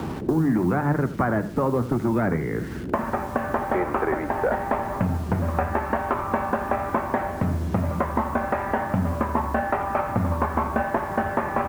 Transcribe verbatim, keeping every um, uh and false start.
Un lugar para todos tus lugares. Entrevista.